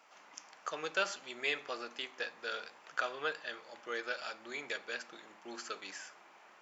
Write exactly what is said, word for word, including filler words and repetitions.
Commuters remain positive that the government and operator are doing their best to improve service